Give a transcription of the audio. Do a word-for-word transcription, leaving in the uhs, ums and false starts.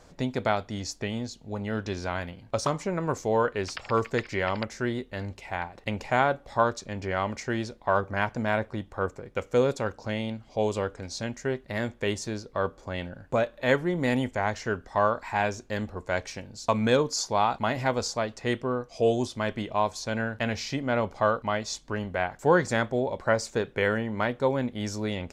Think about these things when you're designing. Assumption number four is perfect geometry in C A D. In C A D, parts and geometries are mathematically perfect. The fillets are clean, holes are concentric, and faces are planar. But every manufactured part has imperfections. A milled slot might have a slight taper, holes might be off center, and a sheet metal part might spring back. For example, a press fit bearing might go in easily in